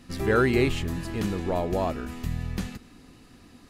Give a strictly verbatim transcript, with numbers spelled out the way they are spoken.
variations in the raw water.